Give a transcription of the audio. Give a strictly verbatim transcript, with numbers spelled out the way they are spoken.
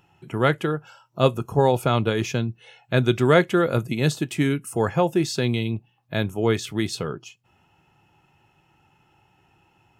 director of the Choral Foundation, and the director of the Institute for Healthy Singing and Voice Research.